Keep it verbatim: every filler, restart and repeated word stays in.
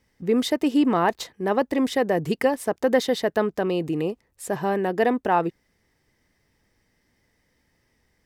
विंशतिः मार्च नवत्रिंशदधिक सप्तदशशतं तमे दिने सः नगरं प्राविशत्।